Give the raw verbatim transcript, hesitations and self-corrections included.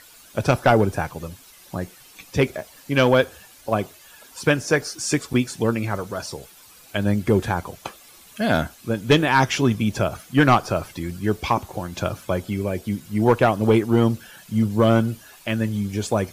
A tough guy would have tackled him. Like, take, you know what? Like, spend six six weeks learning how to wrestle, and then go tackle. Yeah. Then, then actually be tough. You're not tough, dude. You're popcorn tough. Like you, like you, you work out in the weight room, you run, and then you just like